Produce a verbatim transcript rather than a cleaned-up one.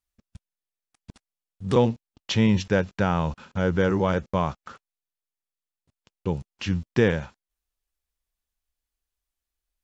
Don't change that down. I'll be right back. Don't you dare.